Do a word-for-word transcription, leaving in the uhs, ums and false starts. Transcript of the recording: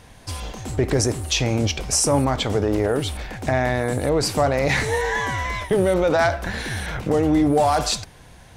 because it changed so much over the years. And it was funny. Remember that when we watched